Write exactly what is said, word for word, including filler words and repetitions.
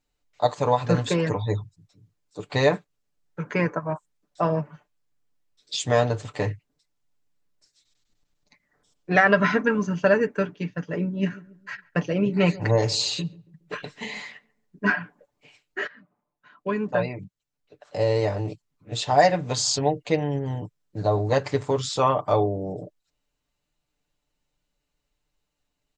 أكتر واحدة نفسك تركيا. تروحيها؟ تركيا؟ تركيا طبعا. اه. اشمعنى تركيا؟ لا، انا بحب المسلسلات التركي فتلاقيني فتلاقيني هناك. ماشي. وانت؟ طيب، آه يعني مش عارف، بس ممكن لو جات لي فرصة، أو